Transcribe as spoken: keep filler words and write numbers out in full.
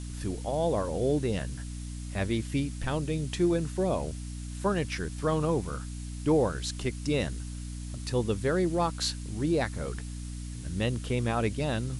through all our old inn. Heavy feet pounding to and fro, furniture thrown over, doors kicked in, until the very rocks re-echoed, and the men came out again